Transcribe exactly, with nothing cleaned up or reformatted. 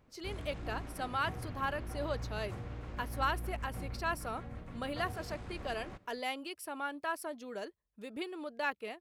Michelin एकटा समाज सुधारक सेहो छथि आ स्वास्थ्य आ शिक्षा सँ महिला सशक्तिकरण आ लैंगिक समानता सँ जुड़ल विभिन्न मुद्दाकेँ